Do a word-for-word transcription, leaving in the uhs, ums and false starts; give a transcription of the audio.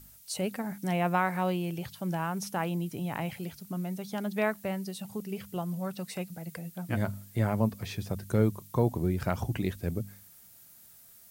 Zeker. Nou ja, waar haal je je licht vandaan? Sta je niet in je eigen licht op het moment dat je aan het werk bent? Dus een goed lichtplan hoort ook zeker bij de keuken. Ja, ja, ja, want als je staat te keuken, koken wil je graag goed licht hebben.